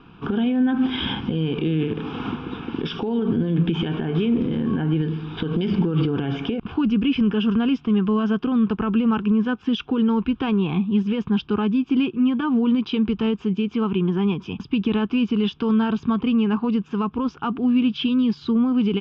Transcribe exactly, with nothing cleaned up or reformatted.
района, школа номер пятьдесят один на девятьсот мест в городе Уральске. В ходе брифинга журналистами была затронута проблема организации школьного питания. Известно, что родители недовольны, чем питаются дети во время занятий. Спикеры ответили, что на рассмотрении находится вопрос об увеличении суммы выделяемой